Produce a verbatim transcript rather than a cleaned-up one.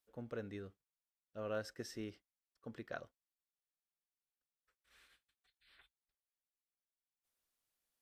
comprendido. La verdad es que sí, es complicado.